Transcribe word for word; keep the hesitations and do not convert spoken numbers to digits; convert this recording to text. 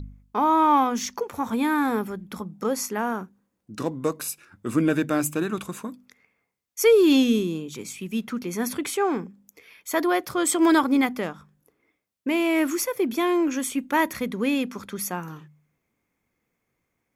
Oh, je comprends rien, votre Dropbox là. Dropbox, vous ne l'avez pas installé l'autre fois? Si, j'ai suivi toutes les instructions. Ça doit être sur mon ordinateur. Mais vous savez bien que je suis pas très douée pour tout ça.